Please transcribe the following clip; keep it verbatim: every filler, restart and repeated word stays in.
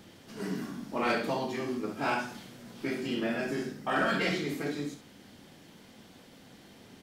What I've told you the past fifteen minutes is our irrigation efficiency